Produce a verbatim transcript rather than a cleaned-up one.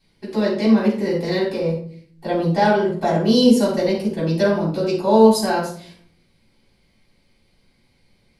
todo el tema, viste, de tener que tramitar los permisos, tener que tramitar un montón de cosas.